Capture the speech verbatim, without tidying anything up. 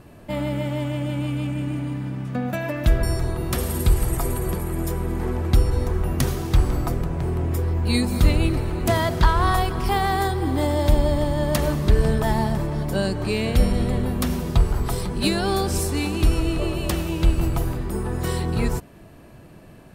You think that I can never laugh again. You'll see.